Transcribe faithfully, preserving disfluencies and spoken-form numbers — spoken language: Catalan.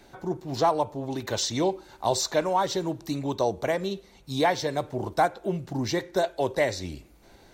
Proposar la publicació als que no hagen obtingut el premi i hagen aportat un projecte o tesi.